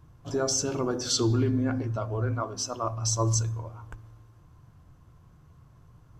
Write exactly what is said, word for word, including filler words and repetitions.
Artea zerbait sublimea eta gorena bezala azaltzekoa.